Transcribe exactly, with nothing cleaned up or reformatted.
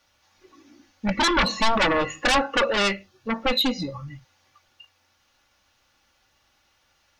Il primo simbolo estratto è la precisione.